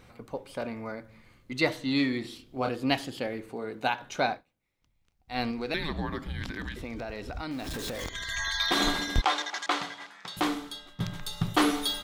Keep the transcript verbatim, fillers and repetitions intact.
a pop setting where you just use what is necessary for that track, and within the board you can use everything that is unnecessary.